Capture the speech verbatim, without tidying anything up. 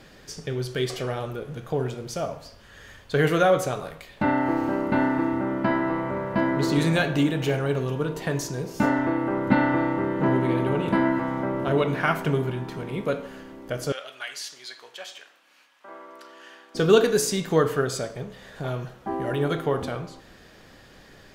It was based around the, the chords themselves. So here's what that would sound like. I'm just using that D to generate a little bit of tenseness and moving it into an E. I wouldn't have to move it into an E, but that's a, a nice musical gesture. So if we look at the C chord for a second, um, you already know the chord tones.